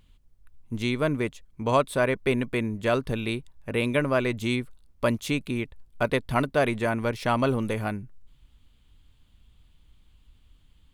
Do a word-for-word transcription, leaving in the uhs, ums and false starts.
ਜੀਵਨ ਵਿੱਚ ਬਹੁਤ ਸਾਰੇ ਭਿੰਨ-ਭਿੰਨ ਜਲ-ਥਲੀ, ਰੇਂਗਣ ਵਾਲੇ ਜੀਵ, ਪੰਛੀ-ਕੀਟ ਅਤੇ ਥਣਧਾਰੀ ਜਾਨਵਰ ਸ਼ਾਮਲ ਹੁੰਦੇ ਹਨ।